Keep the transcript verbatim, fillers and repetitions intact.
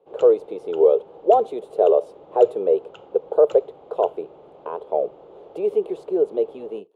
Curry's P C World want you to tell us how to make the perfect coffee at home. Do you think your skills make you the